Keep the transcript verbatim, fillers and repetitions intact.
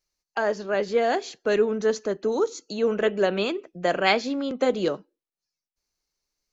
Es regeix per uns estatuts i un reglament de règim interior.